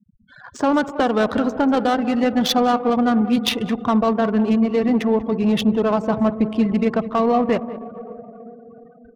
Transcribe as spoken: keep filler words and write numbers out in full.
Саламатсыздарбы? Кыргызстанда дарыгерлердин шалаакылыгынан ВИЧ жуккан балдардын энелерин Жогорку Кеңештин төрагасы Ахматбек Келдибеков кабыл алды.